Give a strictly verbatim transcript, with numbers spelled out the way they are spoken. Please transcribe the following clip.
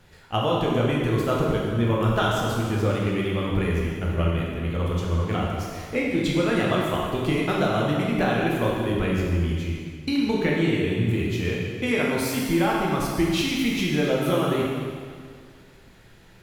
A volte ovviamente lo Stato pretendeva una tassa sui tesori che venivano presi, naturalmente, mica lo facevano gratis, e in più ci guadagnava il fatto che andava a debilitare le flotte dei paesi nemici. Il bucaniere, invece, erano sì pirati ma specifici della zona dei